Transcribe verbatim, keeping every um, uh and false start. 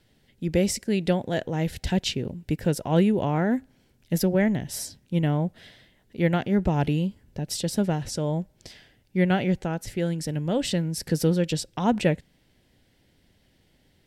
You basically don't let life touch you, because all you are is awareness. You know, you're not your body. That's just a vessel. You're not your thoughts, feelings, and emotions, because those are just objects.